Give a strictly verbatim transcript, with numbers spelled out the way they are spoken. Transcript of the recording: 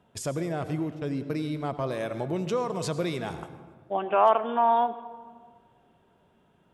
Sabrina Figuccia di Prima Palermo. Buongiorno Sabrina. Buongiorno.